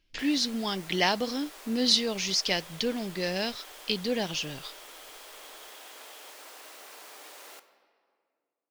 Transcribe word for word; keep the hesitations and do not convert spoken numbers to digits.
plus ou moins glabre, mesure jusqu'à de longueur et de largeur.